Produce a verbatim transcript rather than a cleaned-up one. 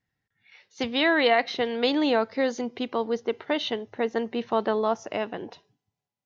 Severe reaction mainly occurs in people with depression present before the loss event.